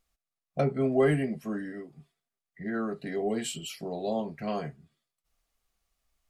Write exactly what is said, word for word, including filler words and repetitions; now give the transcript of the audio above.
I've been waiting for you here at the Oasis for a long time.